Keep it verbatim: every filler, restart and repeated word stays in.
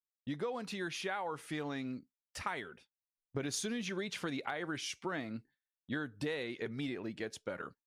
You go into your shower feeling tired, but as soon as you reach for the Irish Spring, your day immediately gets better.